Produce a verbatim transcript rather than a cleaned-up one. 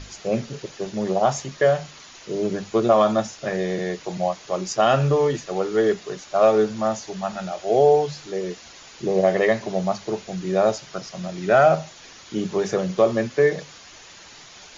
existente porque es muy básica. Eh, después la van eh, como actualizando y se vuelve pues cada vez más humana la voz, le, le agregan como más profundidad a su personalidad y pues eventualmente